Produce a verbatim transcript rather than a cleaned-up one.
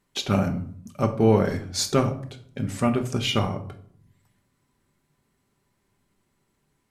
Each time a boy stopped in front of the shop.